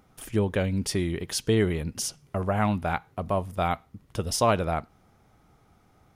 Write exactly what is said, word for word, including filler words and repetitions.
you're going to experience around that, above that, to the side of that.